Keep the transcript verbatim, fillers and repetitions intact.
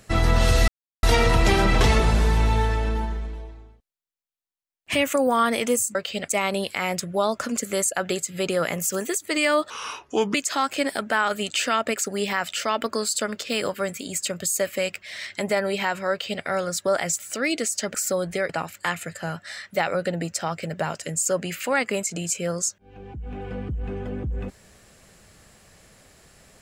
Hey everyone, it is Birkin Danny and welcome to this update video. And so in this video, we'll be talking about the tropics. We have Tropical Storm K over in the Eastern Pacific, and then we have Hurricane Earl as well as three disturbances. So they're South Africa that we're going to be talking about. And so before I go into details,